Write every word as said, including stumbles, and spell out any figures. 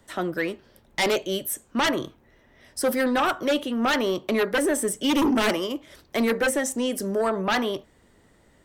hungry, and it eats money. So if you're not making money and your business is eating money and your business needs more money,